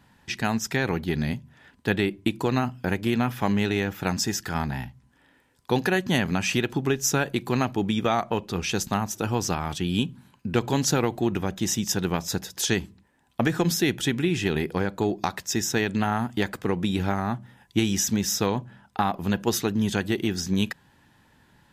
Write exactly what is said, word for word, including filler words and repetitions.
františkánské rodiny, tedy ikona Regina Familiae Franciscanae. Konkrétně v naší republice ikona pobývá od šestnáctého září do konce roku dva tisíce dvacet tři. Abychom si přiblížili, o jakou akci se jedná, jak probíhá, její smysl a v neposlední řadě i vznik,